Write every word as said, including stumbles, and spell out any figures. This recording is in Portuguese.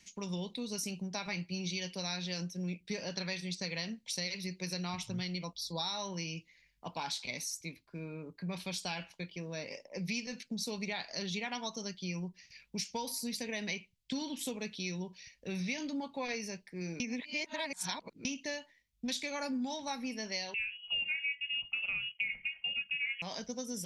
produtos, assim como está a impingir a toda a gente no, através do Instagram, percebes? E depois a nós também a nível pessoal e, opá, esquece, tive que, que me afastar porque aquilo é, a vida começou a, virar, a girar à volta daquilo, os posts do Instagram é tudo sobre aquilo, vendo uma coisa que deveria entrar em sábado, mas que agora molda a vida dela a todas as